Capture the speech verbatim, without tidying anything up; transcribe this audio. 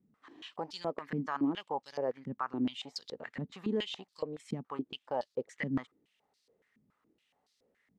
Continuă conferința anuală Cooperarea dintre Parlament și societatea civilă și Comisia Politică Externă